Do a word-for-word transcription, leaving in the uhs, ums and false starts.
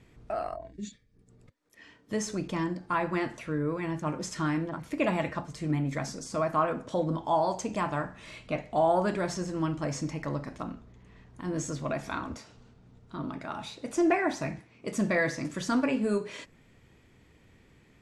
Um, this weekend I went through and I thought it was time. I figured I had a couple too many dresses, so I thought I would pull them all together, get all the dresses in one place and take a look at them. And this is what I found. Oh my gosh, it's embarrassing. It's embarrassing for somebody who